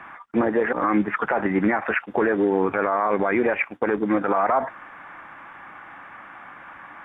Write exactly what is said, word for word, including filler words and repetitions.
Noi deja am discutat de dimineață și cu colegul de la Alba Iulia și cu colegul meu de la Arad.